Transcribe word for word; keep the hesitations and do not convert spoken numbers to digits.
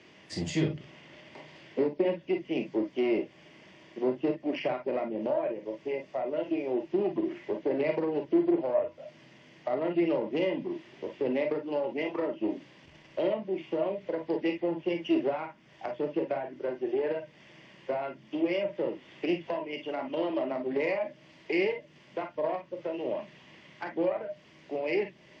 Sentido? Eu penso que sim, porque se você puxar pela memória, você falando em outubro, você lembra o outubro rosa. Falando em novembro, você lembra do novembro azul. Ambos são para poder conscientizar a sociedade brasileira das doenças, principalmente na mama, na mulher, e da próstata no homem. Agora, com esse